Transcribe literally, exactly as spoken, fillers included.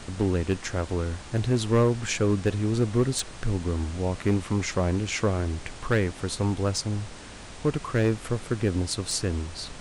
a belated traveler, and his robe showed that he was a Buddhist pilgrim walking from shrine to shrine to pray for some blessing or to crave for forgiveness of sins.